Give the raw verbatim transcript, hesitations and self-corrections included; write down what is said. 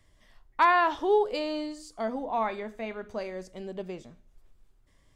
Uh, who is or who are your favorite players in the division?